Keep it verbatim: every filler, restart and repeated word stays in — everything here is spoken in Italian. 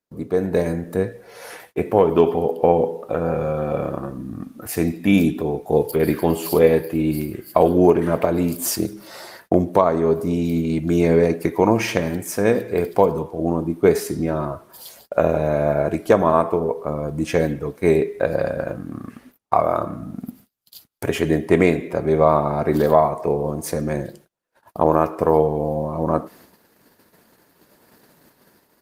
dipendente, e poi dopo ho eh, sentito co- per i consueti auguri natalizi un paio di mie vecchie conoscenze, e poi dopo uno di questi mi ha eh, richiamato eh, dicendo che eh, aveva, precedentemente aveva rilevato insieme a un altro, a un altro